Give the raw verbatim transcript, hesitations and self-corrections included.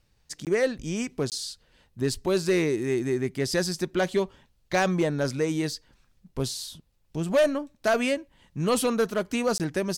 Esquivel, y pues después de, de, de que se hace este plagio, cambian las leyes. Pues, pues bueno, está bien, no son retroactivas, el tema es